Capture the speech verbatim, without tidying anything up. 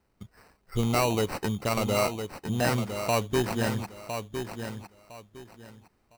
who now lives in Canada, named Audition. Audition. Audition.